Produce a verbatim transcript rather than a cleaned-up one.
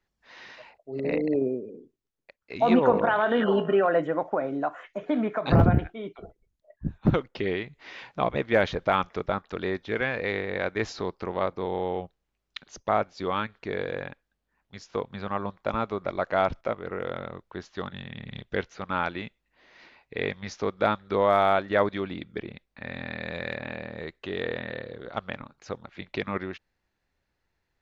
Eh, cui o mi io compravano i libri o leggevo quello e mi compravano i libri. Ok, no, a me piace tanto, tanto leggere e adesso ho trovato spazio anche, mi sto- mi sono allontanato dalla carta per eh, questioni personali e mi sto dando agli audiolibri, eh, che almeno, insomma, finché non riuscirò